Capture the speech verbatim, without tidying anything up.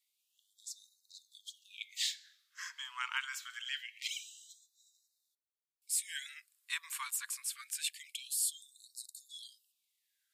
Nee, Mann, alles für die Liebe. Syrien, ebenfalls sechsundzwanzig, kommt aus Südkorea.